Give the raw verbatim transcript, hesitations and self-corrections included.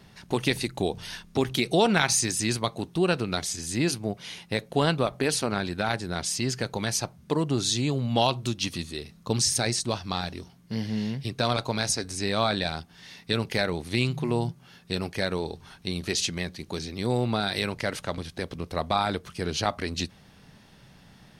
Por que ficou? Porque o narcisismo, a cultura do narcisismo, é quando a personalidade narcísica começa a produzir um modo de viver, como se saísse do armário. Uhum. Então ela começa a dizer, olha, eu não quero vínculo, eu não quero investimento em coisa nenhuma, eu não quero ficar muito tempo no trabalho, porque eu já aprendi.